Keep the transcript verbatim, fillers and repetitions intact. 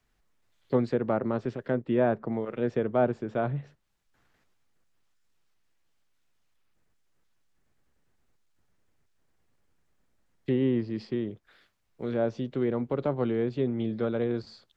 conservar más esa cantidad, como reservarse, ¿sabes? Sí, sí, sí. O sea, si tuviera un portafolio de cien mil dólares